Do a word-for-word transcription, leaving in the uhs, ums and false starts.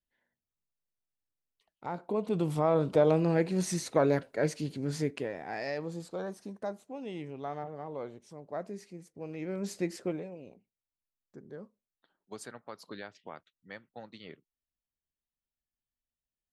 A conta do Valorant, ela não é que você escolhe a a skin que você quer. É você escolhe a skin que tá disponível lá na, na loja. Que são quatro skins disponíveis, você tem que escolher uma. Entendeu? Você não pode escolher as quatro, mesmo com o dinheiro.